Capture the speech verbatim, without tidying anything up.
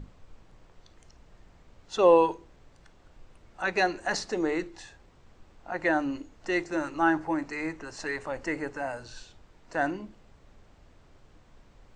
So I can estimate, I can take the nine point eight, let's say if I take it as ten,